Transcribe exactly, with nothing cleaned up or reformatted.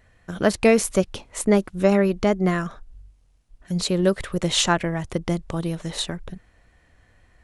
Not let go, Stick. Snake very dead now. And she looked with a shudder at the dead body of the serpent.